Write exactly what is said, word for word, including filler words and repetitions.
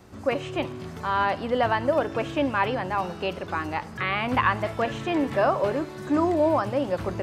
Question இதில் வந்து ஒரு கொஸ்டின் மாதிரி வந்து அவங்க கேட்டிருப்பாங்க. அண்ட் அந்த கொஸ்டினுக்கு ஒரு க்ளூவும் வந்து இங்கே கொடுத்து